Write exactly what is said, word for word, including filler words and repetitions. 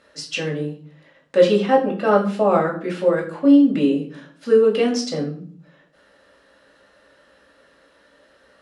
his journey, but he hadn't gone far before a queen bee flew against him.